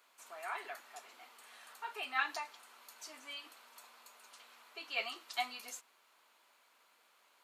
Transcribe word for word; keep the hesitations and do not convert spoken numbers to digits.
That's the way I learned cutting it. Okay, now I'm back to the beginning, and you just